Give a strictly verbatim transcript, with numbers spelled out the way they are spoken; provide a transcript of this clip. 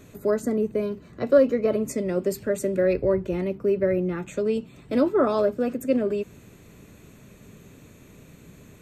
force anything. I feel like you're getting to know this person very organically, very naturally, and overall I feel like it's gonna leave